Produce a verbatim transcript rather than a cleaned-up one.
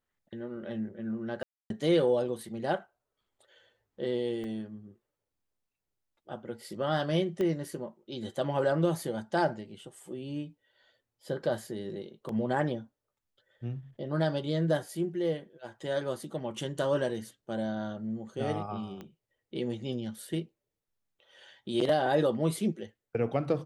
en un en en una casa de té o algo similar. Em, aproximadamente en ese mo y le estamos hablando hace bastante, que yo fui cerca hace de como un año. Mm. En una merienda simple gasté algo así como ochenta dólares para mi mujer No. y y mis niños, sí. Y era algo muy simple. Pero, ¿cuántos